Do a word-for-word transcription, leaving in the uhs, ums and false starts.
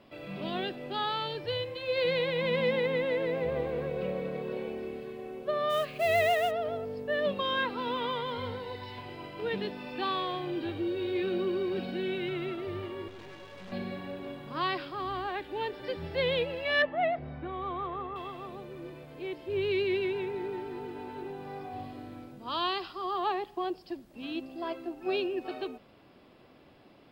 To beat like the wings of the